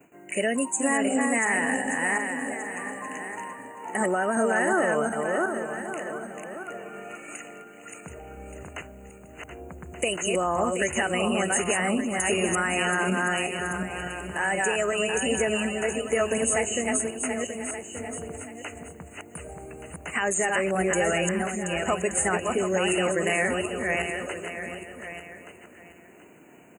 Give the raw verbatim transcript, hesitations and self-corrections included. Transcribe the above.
Carolina. Hello, hello, hello. Thank you all for coming once again to my um, uh, daily kingdom building session. How's everyone doing? Hope it's not too late over there.